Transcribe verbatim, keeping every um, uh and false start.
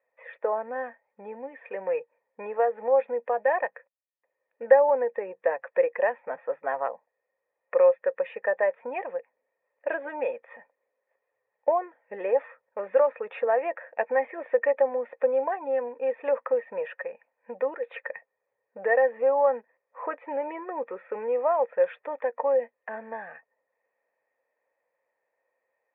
что она немыслимый, невозможный подарок? Да он это и так прекрасно осознавал. Просто пощекотать нервы? Разумеется. Он, Лев, взрослый человек, относился к этому с пониманием и с легкой усмешкой. Дурочка. Да разве он хоть на минуту сомневался, что такое она?